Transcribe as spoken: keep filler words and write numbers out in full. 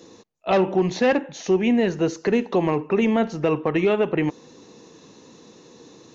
El concert sovint és descrit com el clímax del període primordial.